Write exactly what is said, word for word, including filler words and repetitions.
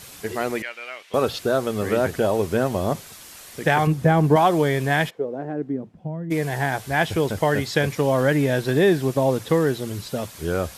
They finally got it out. What a stab in the Crazy. back to Alabama, huh? Down down Broadway in Nashville. That had to be a party and a half. Nashville's party central already as it is with all the tourism and stuff. Yeah.